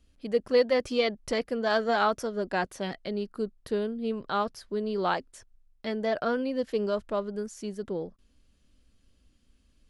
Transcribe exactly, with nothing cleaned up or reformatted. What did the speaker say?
He declared that he had taken the other out of the gutter, and he could turn him out when he liked, and that only the finger of Providence sees it all.